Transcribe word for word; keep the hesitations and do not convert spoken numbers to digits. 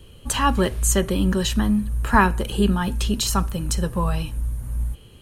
"Tablet," said the Englishman, proud that he might teach something to the boy.